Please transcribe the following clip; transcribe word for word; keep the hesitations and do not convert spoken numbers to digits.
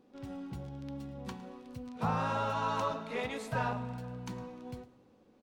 How can you stop